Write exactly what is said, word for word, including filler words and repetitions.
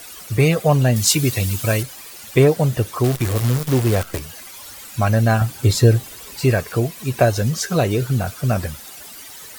बे online सिबिथायनिफ्राय बे अनथोबखौ बिहरनो लुबैयाखै, मानोना बिसोर जिरादखौ इटाजों सोलायो होनना खोनादों।